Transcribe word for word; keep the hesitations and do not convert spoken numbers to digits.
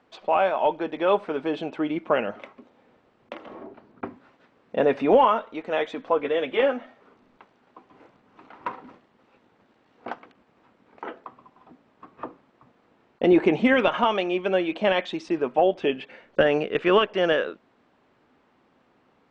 supply all good to go for the Vision three D printer. And if you want, you can actually plug it in again. And you can hear the humming even though you can't actually see the voltage thing. If you looked in at